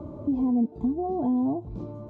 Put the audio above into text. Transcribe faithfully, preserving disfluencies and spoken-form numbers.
We have an LOL.